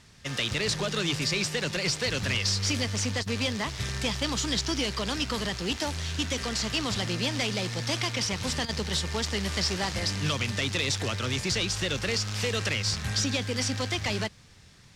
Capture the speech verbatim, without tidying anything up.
treinta y tres, cuatro dieciséis, cero tres cero tres. Si necesitas vivienda, te hacemos un estudio económico gratuito y te conseguimos la vivienda y la hipoteca que se ajustan a tu presupuesto y necesidades. noventa y tres, cuatro dieciséis, cero tres cero tres. Si ya tienes hipoteca y va...